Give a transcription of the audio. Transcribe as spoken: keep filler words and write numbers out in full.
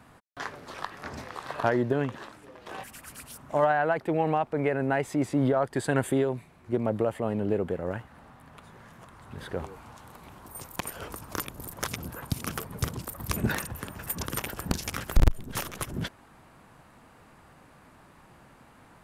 How are you doing? All right, I like to warm up and get a nice easy jog to center field. Get my blood flowing a little bit, all right? Let's go.